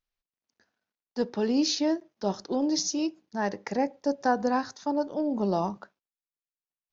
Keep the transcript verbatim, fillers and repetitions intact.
De polysje docht ûndersyk nei de krekte tadracht fan it ûngelok.